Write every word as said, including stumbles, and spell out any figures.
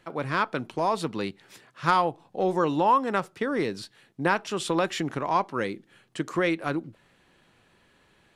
What happened plausibly, how over long enough periods natural selection could operate to create a